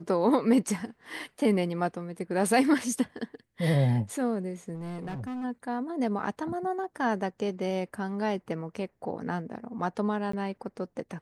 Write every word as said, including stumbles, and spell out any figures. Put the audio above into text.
と、めっちゃ丁寧にまとめてくださいました。ええ、そうですね。なかなか、まあでも頭の中だけで考えても結構なんだろう、まとまらないことってた